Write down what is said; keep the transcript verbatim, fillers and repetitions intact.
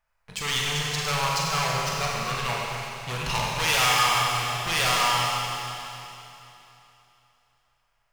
就研究生阶段的话，经常我会听到很多那种研讨会啊、会啊，